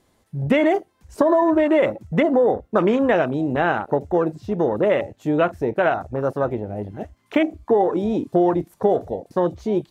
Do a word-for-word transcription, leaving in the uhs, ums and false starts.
でね、その上で、でも、まあみんながみんな国公立志望で中学生から目指すわけじゃないじゃない？結構いい公立高校、その地域